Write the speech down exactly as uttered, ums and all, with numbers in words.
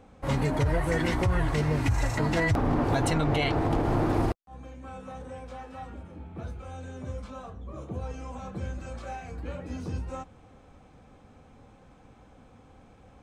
Latino gang.